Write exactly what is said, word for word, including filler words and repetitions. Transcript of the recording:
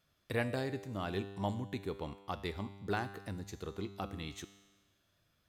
രണ്ടായിരത്തി നാലിൽ മമ്മൂട്ടിക്കൊപ്പം അദ്ദേഹം ബ്ലാക്ക് എന്ന ചിത്രത്തിൽ അഭിനയിച്ചു.